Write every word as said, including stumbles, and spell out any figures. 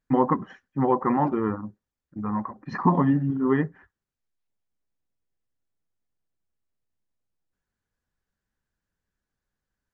Tu me, recom- tu me recommandes, euh, ça me donne encore plus envie d'y jouer.